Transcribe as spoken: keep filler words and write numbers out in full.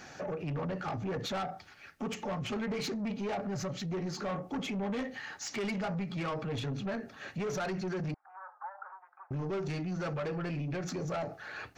और इन्होंने काफी अच्छा कुछ कंसोलिडेशन भी किया अपने सब्सिडियरीज का और कुछ इन्होंने स्केलिंग अप भी किया ऑपरेशंस में। ये सारी चीजें ग्लोबल जेबीज बड़े बड़े लीडर्स के साथ